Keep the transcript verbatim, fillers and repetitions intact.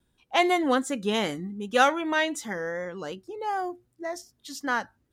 And then once again, Miguel reminds her, like, you know, let's just not